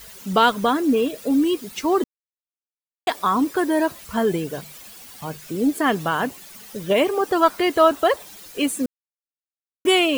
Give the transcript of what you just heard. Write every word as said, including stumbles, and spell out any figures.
बागबान ने उम्मीद छोड़ दी आम का दरख्त फल देगा और तीन साल बाद गैर मुतवक्के तौर पर इस गए।